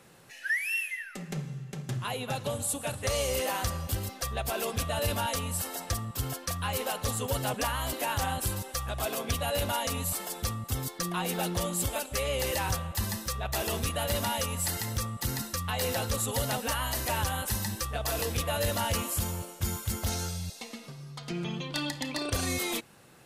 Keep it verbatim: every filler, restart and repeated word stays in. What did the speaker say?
Ahí va con su cartera, la palomita de maíz. Ahí va con sus botas blancas, la palomita de maíz. Ahí va con su cartera, la palomita de maíz. Ahí va con sus botas blancas, la palomita de maíz.